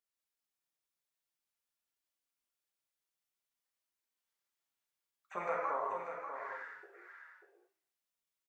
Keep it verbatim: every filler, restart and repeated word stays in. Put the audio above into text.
Sono d'accordo, sono d'accordo.